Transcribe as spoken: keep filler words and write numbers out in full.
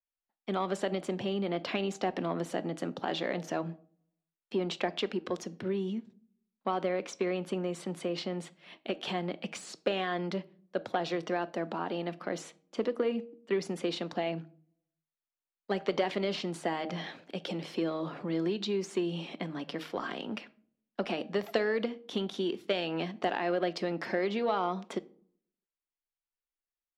and all of a sudden it's in pain, and a tiny step and all of a sudden it's in pleasure. And so if you instruct your people to breathe while they're experiencing these sensations, it can expand the pleasure throughout their body. And of course, typically through sensation play, like the definition said, it can feel really juicy and like you're flying. Okay, the third kinky thing that I would like to encourage you all to